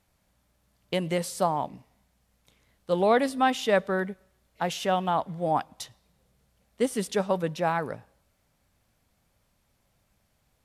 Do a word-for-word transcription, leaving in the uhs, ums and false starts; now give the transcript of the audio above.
in this psalm. The Lord is my shepherd, I shall not want. This is Jehovah Jireh.